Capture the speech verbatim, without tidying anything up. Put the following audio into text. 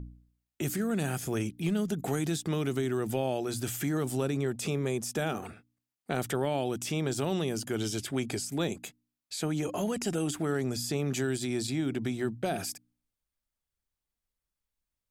If you're an athlete, you know the greatest motivator of all is the fear of letting your teammates down. After all, a team is only as good as its weakest link, so you owe it to those wearing the same jersey as you to be your best